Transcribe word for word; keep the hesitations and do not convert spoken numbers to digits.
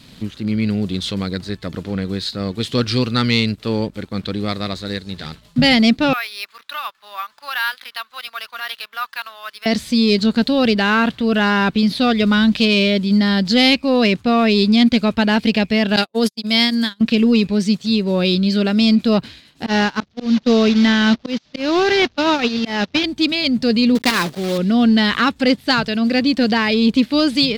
Gli ultimi minuti, insomma, Gazzetta propone questo, questo aggiornamento per quanto riguarda la Salernitana. Bene, poi purtroppo ancora altri tamponi molecolari che bloccano diversi giocatori, da Arthur a Pinsoglio, ma anche Edin Dzeko, e poi niente Coppa d'Africa per Osimhen, anche lui positivo e in isolamento eh, appunto in queste ore. Poi il pentimento di Lukaku, non apprezzato e non gradito dai tifosi